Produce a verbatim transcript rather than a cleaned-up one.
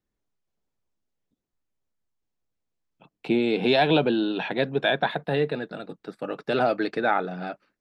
اوكي، هي اغلب الحاجات بتاعتها حتى هي كانت، انا كنت اتفرجت لها قبل كده على